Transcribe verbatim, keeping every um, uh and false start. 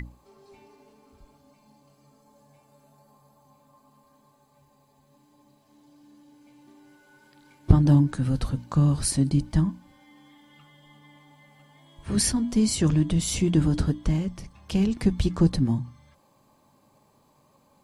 Pendant que votre corps se détend, vous sentez sur le dessus de votre tête quelques picotements.